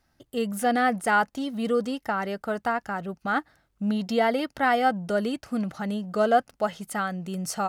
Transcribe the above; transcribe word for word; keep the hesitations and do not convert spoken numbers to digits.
एकजना जातिविरोधी कार्यकर्ताका रूपमा, मिडियाले प्रायः दलित हुन् भनी गलत पहिचान दिन्छ।